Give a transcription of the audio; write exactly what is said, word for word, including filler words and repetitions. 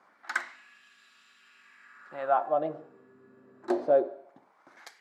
Hear that running? So